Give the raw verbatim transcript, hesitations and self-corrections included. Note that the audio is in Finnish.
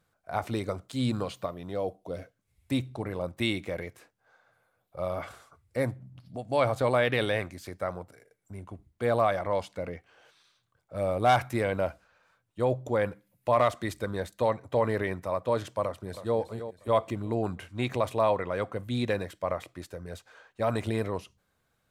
F-liigan kiinnostavin joukkue, Tikkurilan Tiikerit. Äh, en, voihan se olla edelleenkin sitä, mutta niin kuin pelaajarosteri äh, lähtiöinä joukkueen paras pistemies Ton, Toni Rintala, toiseksi paras mies jo, jo, Joakim Lund, Niklas Laurila, joukkueen viidenneksi paras pistemies Jannik Lindroos,